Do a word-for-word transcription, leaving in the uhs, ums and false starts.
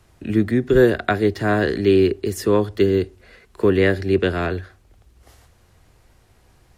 lugubre arrêta les essors de colère libérale.